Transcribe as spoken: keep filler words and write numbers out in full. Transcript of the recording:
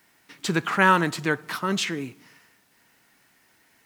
to the crown and to their country.